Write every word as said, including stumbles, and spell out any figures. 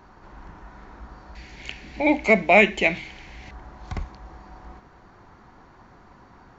okko батя